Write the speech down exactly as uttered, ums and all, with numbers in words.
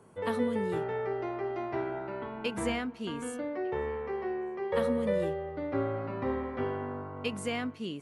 Harmonier. Exam piece. Harmonier. Exam piece.